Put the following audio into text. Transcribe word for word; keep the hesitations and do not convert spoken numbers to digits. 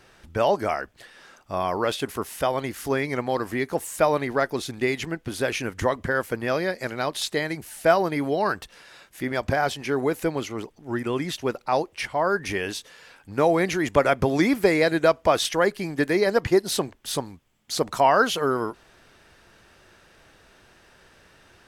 Bellegarde, uh, arrested for felony fleeing in a motor vehicle, felony reckless endangerment, possession of drug paraphernalia, and an outstanding felony warrant. Female passenger with them was re- released without charges. No injuries, but I believe they ended up uh, striking. Did they end up hitting some some some cars or?